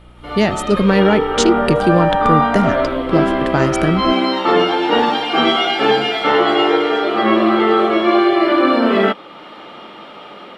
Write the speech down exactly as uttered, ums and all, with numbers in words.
Yes, look at my right cheek if you want to prove that, Bluff advised them.